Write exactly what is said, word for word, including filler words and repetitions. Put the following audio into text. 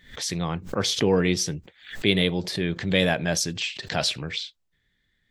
focusing on our stories and being able to convey that message to customers.